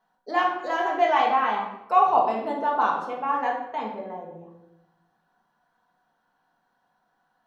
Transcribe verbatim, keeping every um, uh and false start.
แล้วแล้วถ้าเป็นรายได้อะก็ขอเป็นเพื่อนเจ้าบ่าวใช่เปล่าแล้วแต่งเป็นอะไรดีอะ